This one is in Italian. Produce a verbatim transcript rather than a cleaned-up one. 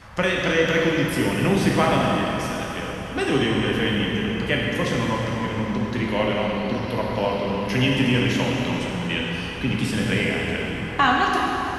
Pre, pre, precondizione, non si parla di essere vero. A me devo dire non deve niente, perché forse non ho non, non ti ricordi, non ho un brutto rapporto, non c'è niente di irrisolto, non so come dire. Quindi chi se ne frega. Ah, un altro